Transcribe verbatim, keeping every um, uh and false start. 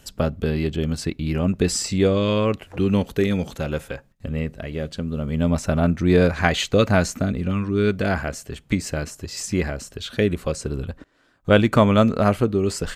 نسبت به یه جایی مثل ایران بسیار دو نقطه مختلفه. یعنی اگر چه میدونم اینا مثلا روی هشتاد هستن، ایران روی ده هستش، بیست هستش، سی هستش، خیلی فاصله داره. ولی کاملا حرف درسته،